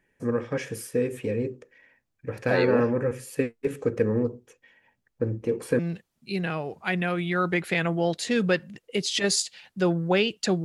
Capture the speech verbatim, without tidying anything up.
مروحهاش في الصيف يا ريت. رحتها انا ايوه. مرة في الصيف كنت بموت. كنت اقسم. You know, I know you're a big fan of wool too, but it's just the wait to